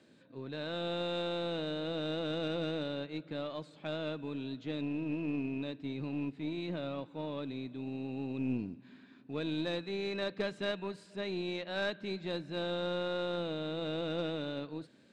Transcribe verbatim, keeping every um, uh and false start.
أولئك أصحاب الجنة هم فيها خالدون والذين كسبوا السيئات جزاء